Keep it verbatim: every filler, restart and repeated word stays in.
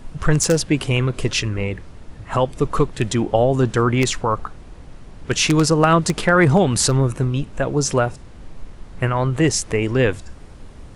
The princess became a kitchen maid, helped the cook to do all the dirtiest work, but she was allowed to carry home some of the meat that was left, and on this they lived.